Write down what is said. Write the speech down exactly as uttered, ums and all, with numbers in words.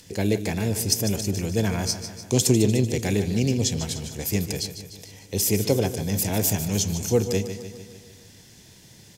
impecable canal alcista en los títulos de Nagas, construyendo impecables mínimos y máximos crecientes. Es cierto que la tendencia al alza no es muy fuerte,